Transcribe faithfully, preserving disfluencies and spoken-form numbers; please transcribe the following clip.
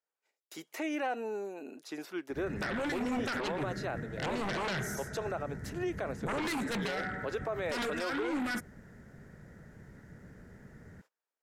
디테일한 진술들은 본인이 경험하지 않으면 법정 나가면 틀릴 가능성이 있어요. 어젯밤에 저녁을